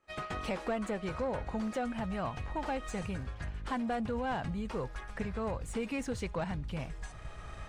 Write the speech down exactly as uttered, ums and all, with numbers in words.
객관적이고 공정하며 포괄적인 한반도와 미국 그리고 세계 소식과 함께